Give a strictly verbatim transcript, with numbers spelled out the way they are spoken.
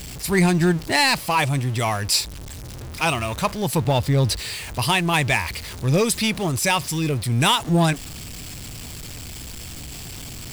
three hundred, eh, five hundred yards. I don't know, a couple of football fields behind my back, where those people in South Toledo do not want